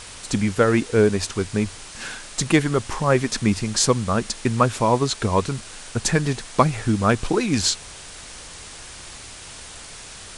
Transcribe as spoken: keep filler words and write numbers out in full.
to be very earnest with me, to give him a private meeting some night in my father's garden, attended by whom I please.